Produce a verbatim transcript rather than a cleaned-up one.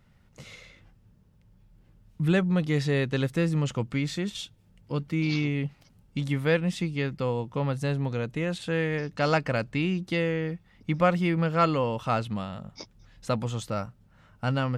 Βλέπουμε και σε τελευταίες δημοσκοπήσεις ότι η κυβέρνηση και το κόμμα της Νέας Δημοκρατίας ε, καλά κρατεί και υπάρχει μεγάλο χάσμα στα ποσοστά ανάμεσα